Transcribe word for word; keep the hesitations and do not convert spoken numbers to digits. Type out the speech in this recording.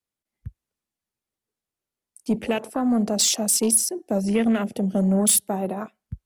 Die Plattform und das Chassis basieren auf dem Renault Spider.